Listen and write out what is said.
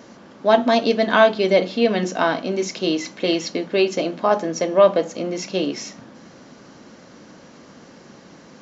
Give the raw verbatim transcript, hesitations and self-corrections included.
One might even argue that humans are, in this case, placed with greater importance than robots in this case.